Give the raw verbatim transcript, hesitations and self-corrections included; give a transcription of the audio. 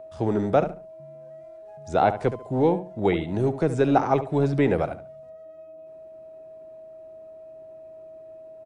خون امبر زأكبكو وي نهوكت زلع عالكو هزبي نبرا